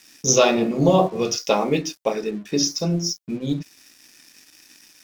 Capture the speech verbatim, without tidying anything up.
Seine Nummer wird damit bei den Pistons nie